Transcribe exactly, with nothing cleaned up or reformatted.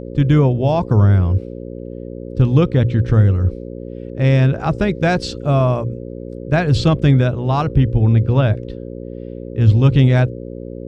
to do a walk around, to look at your trailer. And I think that's uh, that is something that a lot of people neglect, is looking at